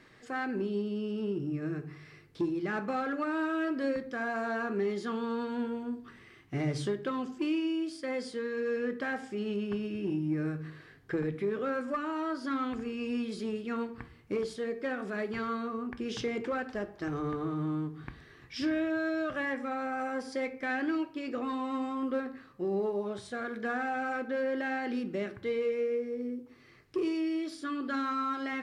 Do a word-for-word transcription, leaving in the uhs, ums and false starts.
famille qui là-bas loin de ta maison, est-ce ton fils, est-ce ta fille que tu revois en vision, et ce cœur vaillant qui chez toi t'attend? Je rêve à ces canons qui grondent aux soldats de la liberté qui sont dans